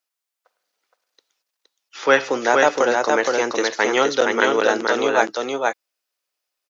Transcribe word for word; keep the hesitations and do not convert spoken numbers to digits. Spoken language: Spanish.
Fue fundada, Fue fundada por el comerciante, por el comerciante español don Manuel Antonio Vaquero.